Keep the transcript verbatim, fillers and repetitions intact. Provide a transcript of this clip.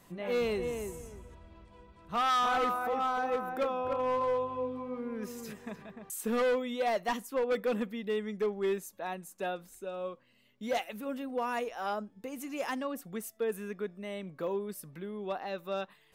is High Five Ghost. So yeah, that's what we're gonna be naming the Wisp and stuff. So yeah, if you're wondering why, um, basically I know it's Whispers is a good name, Ghost, Blue, whatever.